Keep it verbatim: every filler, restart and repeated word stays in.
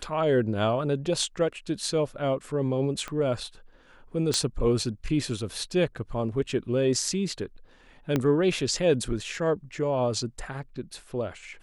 tired now and had just stretched itself out for a moment's rest, when the supposed pieces of stick upon which it lay seized it, and voracious heads with sharp jaws attacked its flesh.